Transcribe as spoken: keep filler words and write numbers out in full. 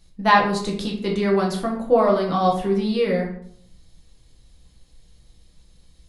That was to keep the dear ones from quarreling all through the year.